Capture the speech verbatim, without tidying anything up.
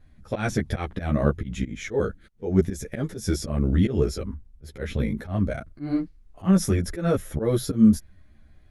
Classic top-down R P G, sure, but with this emphasis on realism, especially in combat. Mm-hmm. Honestly, it's going to throw some